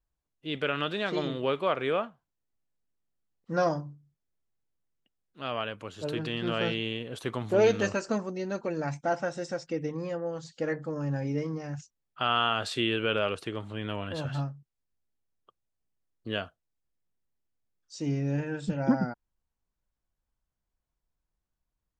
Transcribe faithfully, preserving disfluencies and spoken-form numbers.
¿Y pero no tenía como un Sí, hueco arriba? no, Ah, vale, pues las estoy teniendo ventufas. ahí, estoy Creo que te confundiendo. estás confundiendo con las tazas esas que teníamos, que eran como de navideñas. Ah, sí, es verdad, lo estoy confundiendo con esas. Ajá. Ya. Sí, de eso será.